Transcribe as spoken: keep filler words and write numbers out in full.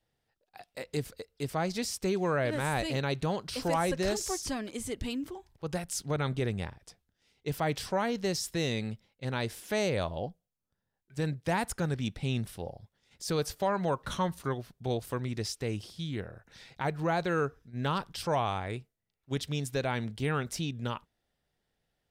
If if I just stay where I'm at and I don't try this... If it's the comfort zone, is it painful? Well, that's what I'm getting at. If I try this thing and I fail, then that's going to be painful. So it's far more comfortable for me to stay here. I'd rather not try, which means that I'm guaranteed not.